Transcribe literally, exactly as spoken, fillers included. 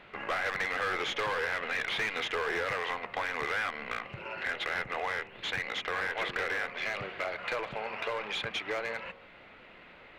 I haven't even heard of the story. I haven't seen the story yet. I was on the plane with them, uh, and so I had no way of seeing the story. I just got in. Handled by telephone call and you since you got in?